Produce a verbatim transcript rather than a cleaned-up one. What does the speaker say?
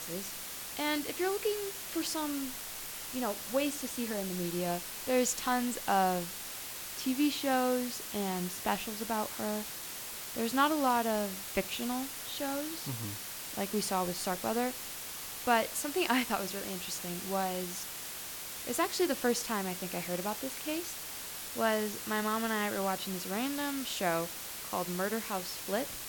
And if you're looking for some, you know, ways to see her in the media, there's tons of T V shows and specials about her. There's not a lot of fictional shows, mm-hmm. like we saw with Starkweather, but something I thought was really interesting was, it's actually the first time I think I heard about this case, was my mom and I were watching this random show called Murder House Flip,